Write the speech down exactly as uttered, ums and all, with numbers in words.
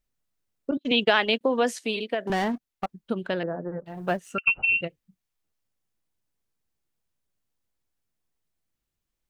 कुछ नहीं, गाने को बस फील करना है और ठुमका लगा देना है बस।